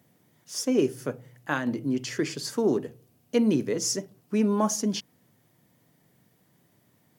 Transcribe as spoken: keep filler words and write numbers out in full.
safe and nutritious food. In Nevis, we must ensure